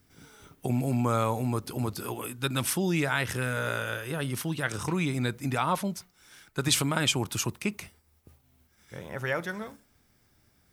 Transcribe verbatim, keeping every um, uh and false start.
Om, om, uh, om het, om het, dan voel je je eigen, ja, je voelt je eigen groeien in, het, in de avond. Dat is voor mij een soort, een soort kick. Okay, en voor jou, Django?